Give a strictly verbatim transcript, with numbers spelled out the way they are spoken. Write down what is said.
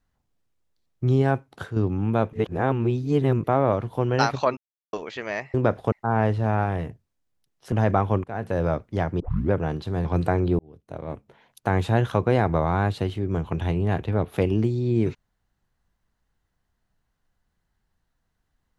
เงียบขรึมแบบเป็นอ้ามีเต็มป้าแบบทุกคนไม่ได้สนต่างคนอยู่ใช่ไหมซึ่งแบบคนใต้ใช่ซึ่งไทยบางคนก็อาจจะแบบอยากมีแบบนั้นใช่ไหมคนตั้งอยู่แต่แบบต่างชาติเขาก็อยากแบบว่าใช้ชีวิตเหมือนคนไทยนี่แหละที่แบบเฟรนลี่